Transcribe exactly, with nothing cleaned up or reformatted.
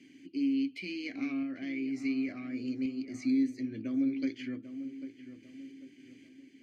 E T R A Z I N E is used in the nomenclature of